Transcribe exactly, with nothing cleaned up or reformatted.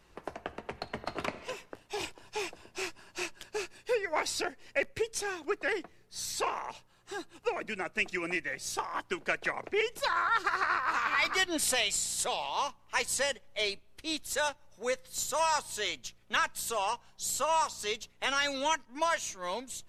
Here you are, sir. A pizza with a saw. Though I do not think you will need a saw to cut your pizza. I didn't say saw. I said a pizza with sausage. Not saw, sausage, and I want mushrooms